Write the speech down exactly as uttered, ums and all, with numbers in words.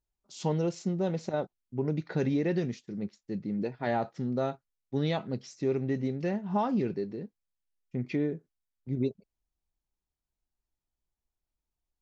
Sonrasında mesela bunu bir kariyere dönüştürmek istediğimde, hayatımda bunu yapmak istiyorum dediğimde hayır dedi. Çünkü güven